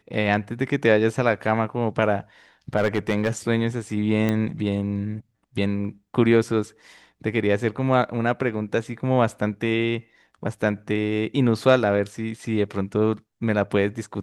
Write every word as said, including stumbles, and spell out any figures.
eh, antes de que te vayas a la cama como para, para que tengas sueños así bien, bien, bien curiosos. Te quería hacer como a- una pregunta así como bastante, bastante inusual, a ver si, si de pronto me la puedes discutir.